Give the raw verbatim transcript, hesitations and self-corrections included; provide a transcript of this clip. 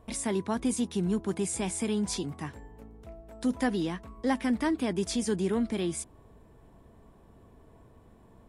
l'ipotesi che Mew potesse essere incinta. Tuttavia, la cantante ha deciso di rompere il